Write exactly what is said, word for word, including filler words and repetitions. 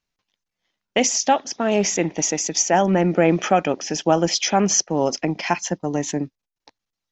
This stops biosynthesis of cell membrane products as well as transport and catabolism.